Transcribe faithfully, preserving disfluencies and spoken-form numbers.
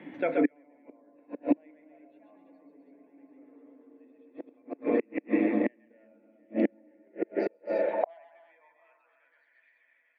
stuff with